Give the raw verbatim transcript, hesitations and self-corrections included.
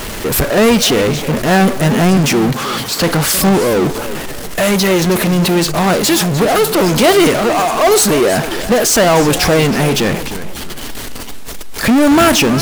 for A J and an Angel to take a photo. A J is looking into his eye. It's just, I just don't get it. I, I, honestly, yeah. Let's say I was training A J. Can you imagine